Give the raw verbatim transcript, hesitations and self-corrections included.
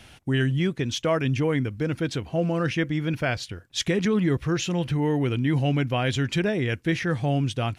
where you can start enjoying the benefits of homeownership even faster. Schedule your personal tour with a new home advisor today at fisher homes dot